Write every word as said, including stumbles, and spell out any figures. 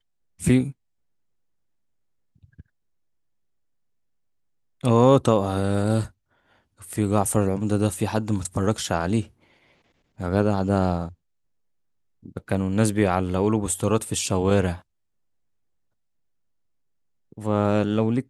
في اه طب آه. في جعفر العمدة ده في حد ما اتفرجش عليه يا جدع ده؟ ده كانوا الناس بيعلقوا له بوسترات في الشوارع. ولو ليك